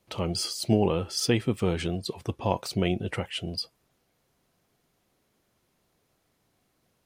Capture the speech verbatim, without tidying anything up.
times smaller, safer versions of the park's main attractions.